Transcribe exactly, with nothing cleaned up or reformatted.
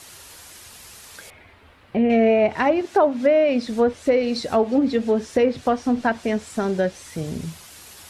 É, aí talvez vocês, alguns de vocês possam estar pensando assim.